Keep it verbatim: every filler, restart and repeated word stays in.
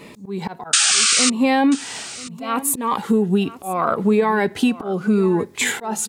we have our hope in him. That's not who we are. We are a people who trust